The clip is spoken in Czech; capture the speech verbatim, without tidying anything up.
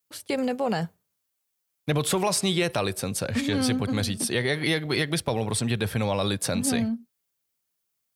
s tím nebo ne? Nebo co vlastně je ta licence, ještě mm-hmm. si pojďme říct. Jak, jak, jak, by, jak bys, Pavlo, prosím tě, definovala licenci? Mm-hmm.